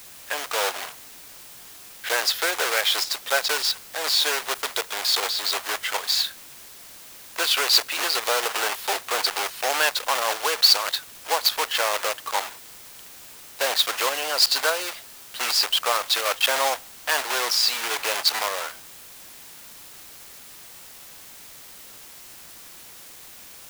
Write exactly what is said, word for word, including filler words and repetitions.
and golden. Transfer the rashers to platters and serve with the dipping sauces of your choice. This recipe is available in full printable format on our website, what's for chow dot com. Thanks for joining us today. Please subscribe to our channel, and we'll see you again tomorrow.